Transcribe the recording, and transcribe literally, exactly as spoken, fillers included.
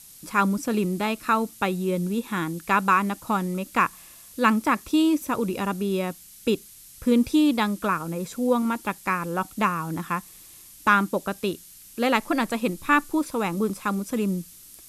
ชาวมุสลิมได้เข้าไปเยือนวิหารกาบะนครเมกกะหลังจากที่ซาอุดิอาระเบียปิดพื้นที่ดังกล่าวในช่วงมาตรการล็อกดาวน์นะคะตามปกติหลายๆคนอาจจะเห็นภาพผู้แสวงบุญชาวมุสลิม